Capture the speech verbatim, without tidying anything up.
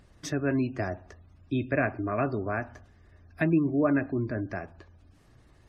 Sa vanitat i prat mal adobat, a ningú han acontentat.